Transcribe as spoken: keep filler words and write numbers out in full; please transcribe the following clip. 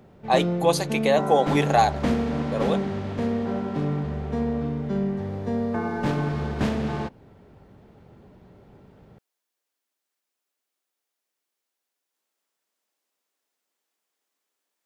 hay cosas que quedan como muy raras. Pero bueno.